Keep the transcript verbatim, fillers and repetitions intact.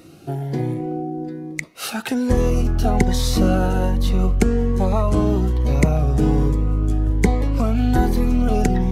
If I could lay down beside you, I would, I would. When nothing really